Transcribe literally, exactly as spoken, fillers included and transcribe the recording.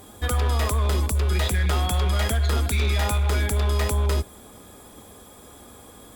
कृष्ण नाम रट पिया करो।